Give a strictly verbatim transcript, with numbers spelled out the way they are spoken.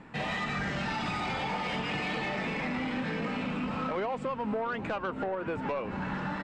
And we also have a mooring cover for this boat.